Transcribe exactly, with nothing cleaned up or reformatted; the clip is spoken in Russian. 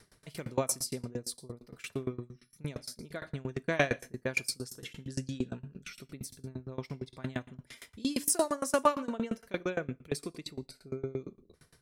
Нахер двадцать семь лет скоро, так что нет, никак не увлекает и кажется достаточно безыдейным, что, в принципе, должно быть понятно. И в целом на забавный момент, когда происходят эти вот